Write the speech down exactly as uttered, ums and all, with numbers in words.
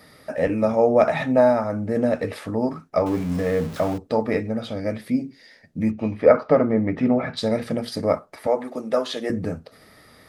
اللي هو احنا عندنا الفلور او ال- او الطابق اللي انا شغال فيه بيكون في اكتر من مئتين واحد شغال في نفس الوقت، فهو بيكون دوشة جدا.